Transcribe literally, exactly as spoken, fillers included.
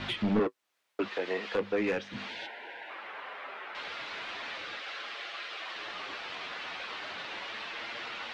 Şimdi hani kafayı yersin.